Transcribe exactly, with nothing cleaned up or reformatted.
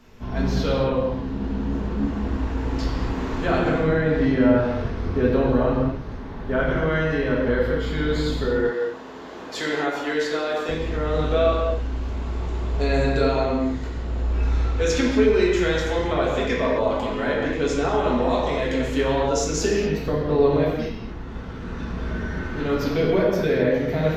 And so, yeah, I've been wearing the, uh, yeah, don't run. Yeah, I've been wearing the uh, barefoot shoes for two and a half years now, I think, around about. And um, it's completely transformed how I think about walking, right? Because now when I'm walking, I can feel all the sensations from below my feet. You know, it's a bit wet today. I can kind of